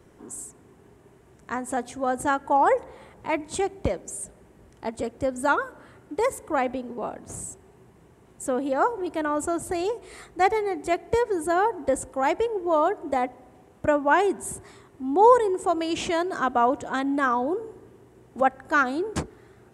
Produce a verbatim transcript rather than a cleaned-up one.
And such words are called adjectives. Adjectives are describing words. So here we can also say that an adjective is a describing word that provides more information about a noun, what kind,